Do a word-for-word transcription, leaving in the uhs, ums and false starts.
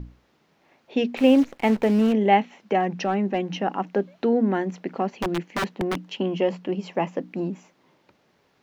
He claims Anthony left their joint venture after two months because he refused to make changes to his recipes.